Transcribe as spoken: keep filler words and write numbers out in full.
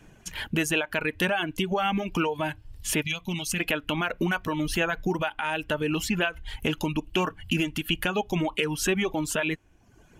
Desde la carretera antigua a Monclova, se dio a conocer que al tomar una pronunciada curva a alta velocidad, el conductor, identificado como Eusebio González,